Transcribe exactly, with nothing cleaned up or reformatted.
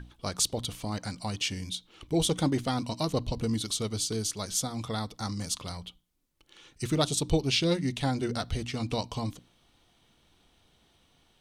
like Spotify and iTunes, but also can be found on other popular music services like SoundCloud and Mixcloud. If you'd like to support the show, you can do at patreon dot com